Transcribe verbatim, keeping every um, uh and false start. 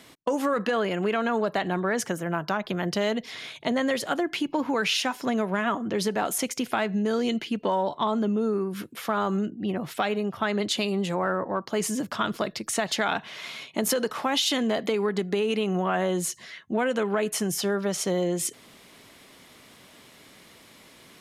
over a billion. We don't know what that number is because they're not documented. And then there's other people who are shuffling around. There's about sixty-five million people on the move from, you know, fighting climate change or or places of conflict, et cetera. And so the question that they were debating was, what are the rights and services